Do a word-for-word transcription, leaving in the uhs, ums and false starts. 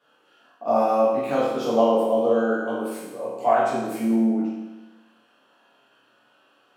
uh, because there's a lot of other other f- uh, parts in the food.